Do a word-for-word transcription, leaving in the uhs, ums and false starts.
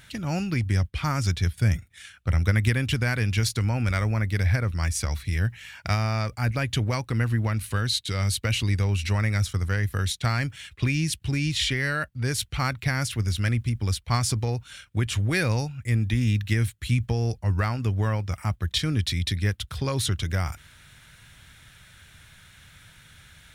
can only be a positive thing. But I'm going to get into that in just a moment. I don't want to get ahead of myself here. Uh, I'd like to welcome everyone first, uh, especially those joining us for the very first time. Please, please share this podcast with as many people as possible, which will indeed give people around the world the opportunity to get closer to God.